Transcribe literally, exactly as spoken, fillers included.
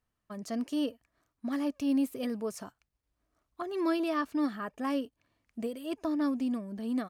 भन्छन् कि मलाई टेनिस एल्बो छ अनि मैले आफ्नो हातलाई धेरै तनाउ दिनु हुँदैन।